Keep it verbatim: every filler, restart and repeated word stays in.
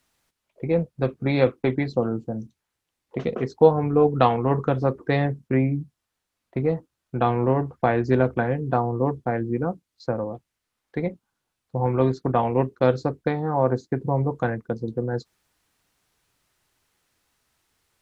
ठीक है, the pre F T P solution. ठीक है, इसको हम लोग डाउनलोड कर सकते हैं फ्री। ठीक है, डाउनलोड फाइलज़िला क्लाइंट, डाउनलोड फाइलज़िला सर्वर। ठीक है, तो हम लोग इसको डाउनलोड कर सकते हैं और इसके थ्रू हम लोग कनेक्ट कर सकते हैं। मैं